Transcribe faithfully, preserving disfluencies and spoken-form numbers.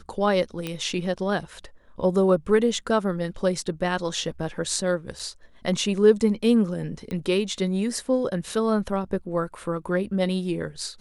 quietly as she had left, although a British government placed a battleship at her service, and she lived in England, engaged in useful and philanthropic work for a great many years.